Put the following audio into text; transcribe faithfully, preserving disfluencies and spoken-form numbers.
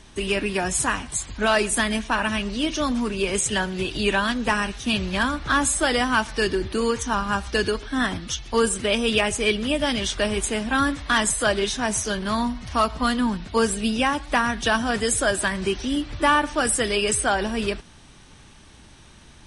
ریاست. رایزن فرهنگی جمهوری اسلامی ایران در کنیا از سال هفتاد و دو تا هفتاد و پنج، عضو هیئت علمی دانشگاه تهران از سال شصت و نه تا کنون، عضویت در جهاد سازندگی در فاصله سالهای